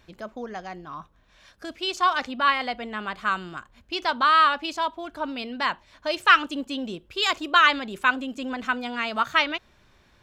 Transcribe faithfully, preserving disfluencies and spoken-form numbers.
นิดก็พูดแล้วกันเนาะคือพี่ชอบอธิบายอะไรเป็นนามธรรมอ่ะพี่จะบ้าพี่ชอบพูดคอมเมนต์แบบเฮ้ยฟังจริงๆดิพี่อธิบายมาดิฟังจริงๆมันทำยังไงวะใครไม่